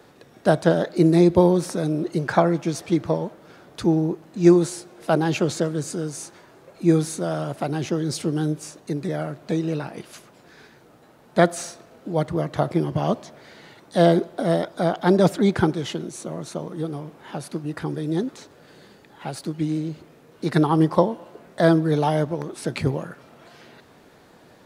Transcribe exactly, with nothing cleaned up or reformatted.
that uh, enables and encourages people to use financial services, use uh, financial instruments in their daily life. That's what we are talking about. And uh, uh, under three conditions also, you know, has to be convenient, has to be economical, and reliable, secure.